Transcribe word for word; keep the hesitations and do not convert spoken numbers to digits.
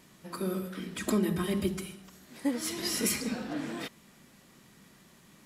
Donc, euh, du coup, on n'a pas répété. C'est, c'est...